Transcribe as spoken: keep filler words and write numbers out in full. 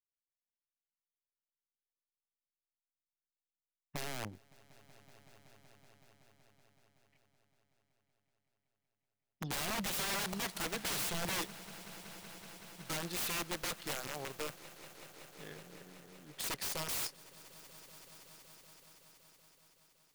Hmm. Yani güzel olabilir tabii de şimdi bence şeye bir bak yani orada e, yüksek lisans